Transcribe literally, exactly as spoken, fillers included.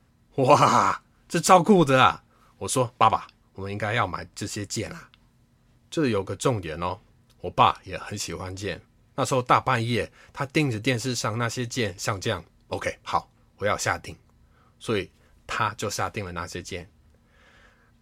哇，这超酷的啊！我说爸爸，我们应该要买这些剑啊。这有个重点哦，我爸也很喜欢剑。那时候大半夜，他盯着电视上那些剑，像这样 ，OK， 好，我要下定，所以他就下定了那些剑。